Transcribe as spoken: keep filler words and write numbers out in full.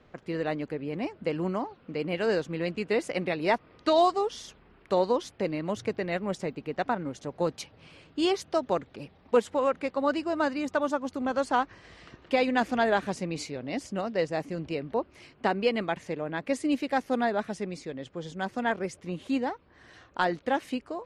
A partir del año que viene, del uno de enero de dos mil veintitrés, en realidad todos, todos tenemos que tener nuestra etiqueta para nuestro coche. ¿Y esto por qué? Pues porque, como digo, en Madrid estamos acostumbrados a que hay una zona de bajas emisiones, ¿no?, desde hace un tiempo. También en Barcelona. ¿Qué significa zona de bajas emisiones? Pues es una zona restringida al tráfico